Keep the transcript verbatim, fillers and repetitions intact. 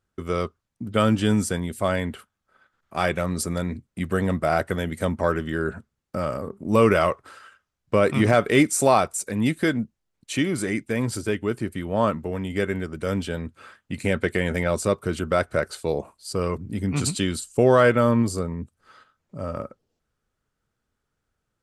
the dungeons and you find items, and then you bring them back and they become part of your uh, loadout. But mm-hmm. you have eight slots, and you could choose eight things to take with you if you want. But when you get into the dungeon, you can't pick anything else up because your backpack's full. So you can mm-hmm. just choose four items, and uh,